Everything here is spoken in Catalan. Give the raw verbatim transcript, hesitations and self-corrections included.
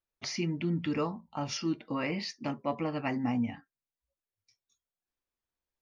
al cim d'un turó al sud-oest del poble de Vallmanya.